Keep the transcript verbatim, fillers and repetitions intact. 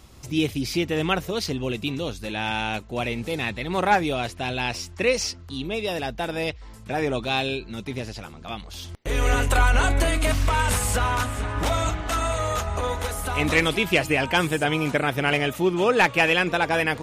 diecisiete de marzo es el boletín dos de la cuarentena. Tenemos radio hasta las tres y media de la tarde. Radio local, noticias de Salamanca. Vamos. Entre noticias de alcance también internacional en el fútbol, la que adelanta la cadena